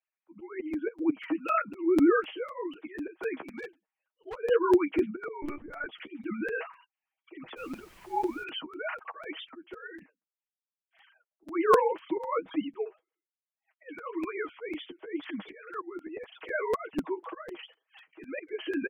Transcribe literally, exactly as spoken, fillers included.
ways that we cannot do it ourselves, and thinking that whatever we can build of God's kingdom then can come to fullness without Christ's return. We are all flawed people, and only a face-to-face encounter with the eschatological Christ can make us into